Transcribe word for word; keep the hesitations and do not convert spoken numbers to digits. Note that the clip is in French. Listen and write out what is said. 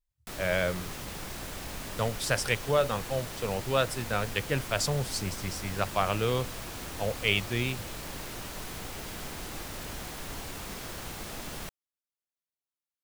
Euh, donc, ça serait quoi, dans le fond, selon toi, dans, de quelle façon ces, ces, ces affaires-là ont aidé